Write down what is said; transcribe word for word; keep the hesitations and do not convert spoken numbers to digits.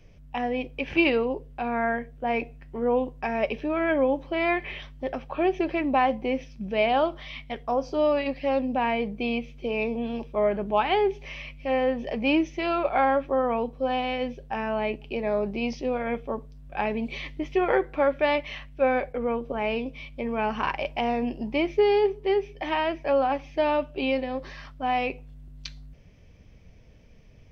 And it- if you are like role, uh, if you are a role player, then of course you can buy this veil, and also you can buy this thing for the boys, because these two are for role plays. Uh, like you know, these two are for. I mean, these two are perfect for role playing in Royale High, and this is this has a lot of you know like